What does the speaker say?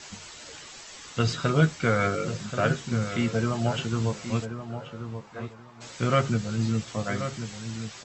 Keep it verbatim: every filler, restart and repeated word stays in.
بس خلي بالك، آه، انت عارف ان في تقريبا ماتش ليفربول، ايه رأيك نبقى ننزل نتفرج عليه؟